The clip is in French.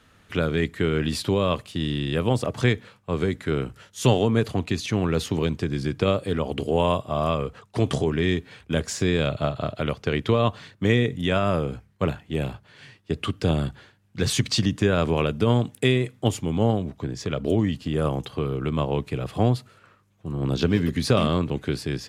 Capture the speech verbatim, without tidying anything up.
avec euh, l'histoire qui avance. Après, avec, euh, sans remettre en question la souveraineté des États et leur droit à euh, contrôler l'accès à, à, à leur territoire. Mais il y a, euh, voilà, il y a, il y a toute un, de la subtilité à avoir là-dedans. Et en ce moment, vous connaissez la brouille qu'il y a entre le Maroc et la France. On n'a jamais vécu ça, hein, donc c'est,